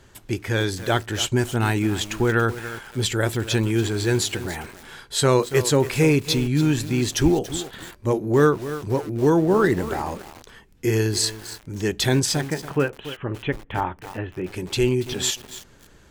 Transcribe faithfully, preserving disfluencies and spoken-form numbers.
because Doctor Smith and I use Twitter, Mister Etherton uses Instagram. So it's okay to use these tools, but we're what we're worried about is the ten-second clips from TikTok as they continue to